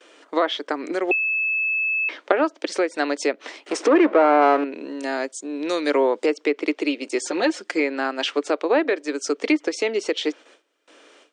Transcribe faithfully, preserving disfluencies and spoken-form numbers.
ваши там нервы. Пожалуйста, присылайте нам эти истории по номеру пять пять три три в виде смс и на наш WhatsApp и Viber девять ноль три сто семьдесят шесть.